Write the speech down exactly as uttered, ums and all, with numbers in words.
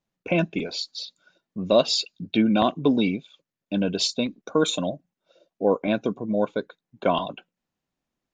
Pantheists thus do not believe in a distinct personal or anthropomorphic God.